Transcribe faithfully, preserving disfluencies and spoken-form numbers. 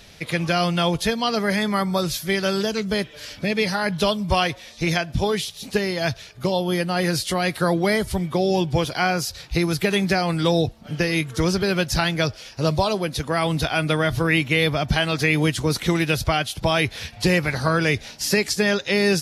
Taken down now. Tim Oliver Hamer must feel a little bit maybe hard done by. He had pushed the uh, Galway United striker away from goal, but as he was getting down low, they, there was a bit of a tangle, and the ball went to ground, and the referee gave a penalty, which was coolly dispatched by David Hurley. six nil is